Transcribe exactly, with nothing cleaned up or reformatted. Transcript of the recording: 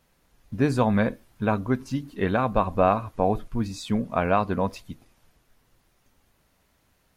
Désormais, l'art gothique est l'art barbare par opposition à l'art de l'Antiquité.